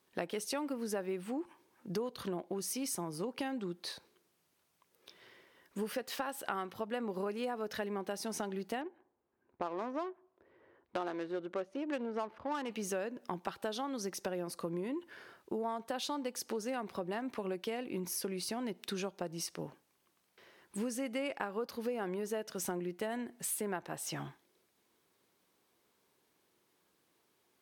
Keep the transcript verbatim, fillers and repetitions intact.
La question que vous avez, vous, d'autres l'ont aussi sans aucun doute. Vous faites face à un problème relié à votre alimentation sans gluten? Parlons-en. Dans la mesure du possible, nous en ferons un épisode en partageant nos expériences communes ou en tâchant d'exposer un problème pour lequel une solution n'est toujours pas dispo. Vous aider à retrouver un mieux-être sans gluten, c'est ma passion.